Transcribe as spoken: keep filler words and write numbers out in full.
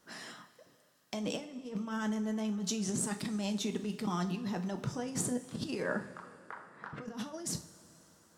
An enemy of mine, in the name of Jesus, I command you to be gone. You have no place here. For the Holy Spirit